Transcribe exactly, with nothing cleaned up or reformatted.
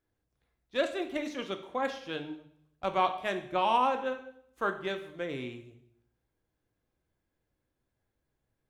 Just in case there's a question about, can God forgive me?